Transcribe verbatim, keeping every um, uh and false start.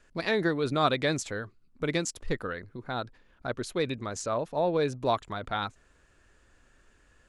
My anger was not against her, but against Pickering, who had, I persuaded myself, always blocked my path.